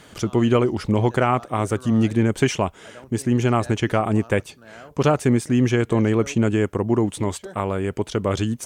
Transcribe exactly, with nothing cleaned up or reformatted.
Předpovídali už mnohokrát a zatím nikdy nepřišla. Myslím, že nás nečeká ani teď. Pořád si myslím, že je to nejlepší naděje pro budoucnost, ale je potřeba říct,